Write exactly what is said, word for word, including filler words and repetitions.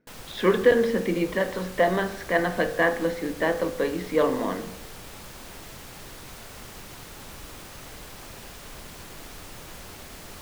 Surten satiritzats els temes que han afectat la ciutat, el país i el món.